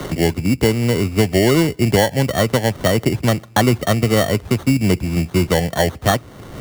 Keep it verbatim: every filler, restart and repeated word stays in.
Ruhrgebiet, denn sowohl in Dortmund als auch auf Schalke ist man alles andere als zufrieden mit diesem Saisonauftakt.